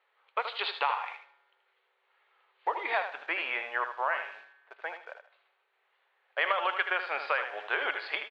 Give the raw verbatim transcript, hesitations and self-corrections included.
Let's just die. Where do you have to be in your brain to think that? Now, you might look at this and say, well, dude, is he